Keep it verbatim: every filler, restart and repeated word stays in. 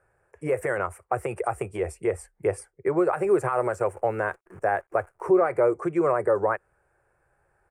Yeah, fair enough. I think, I think yes, yes, yes. It was, I think it was hard on myself on that, that like, could I go, could you and I go right